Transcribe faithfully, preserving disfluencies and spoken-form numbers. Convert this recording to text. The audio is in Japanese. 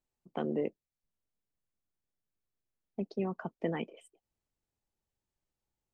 ったんで。最近は買ってないです。